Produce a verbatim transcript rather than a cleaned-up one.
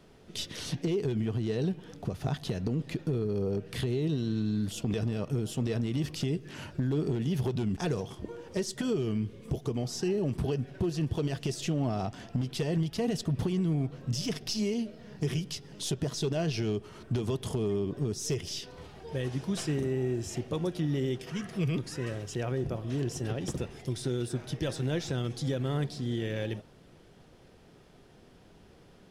Et euh, Muriel Coiffard qui a donc euh, créé son dernier, euh, son dernier livre qui est le euh, livre de Mu. Alors, est-ce que, euh, pour commencer, on pourrait poser une première question à Michael. Michael, est-ce que vous pourriez nous dire qui est Rick, ce personnage euh, de votre euh, euh, série ? Ben, du coup, c'est, c'est pas moi qui l'ai écrit, mm-hmm. donc c'est, c'est Hervé Éparpillé, le scénariste. Donc ce, ce petit personnage, c'est un petit gamin qui... Euh,